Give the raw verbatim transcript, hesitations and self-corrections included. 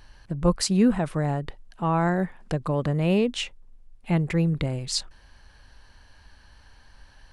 The books you have read are The Golden Age and Dream Days.